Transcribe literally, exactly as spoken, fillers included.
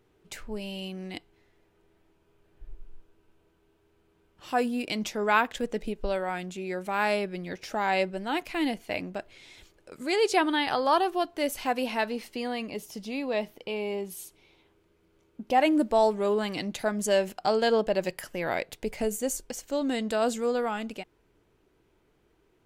between how you interact with the people around you, your vibe and your tribe and that kind of thing. But really, Gemini, a lot of what this heavy, heavy feeling is to do with is getting the ball rolling in terms of a little bit of a clear out, because this full moon does roll around again.